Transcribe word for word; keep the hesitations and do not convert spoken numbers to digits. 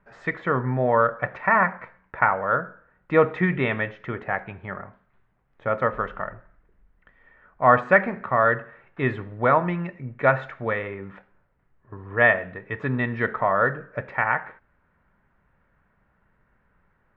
six or more attack power, deal two damage to attacking hero. So that's our first card. Our second card is Whelming Gustwave Red. It's a ninja card, attack.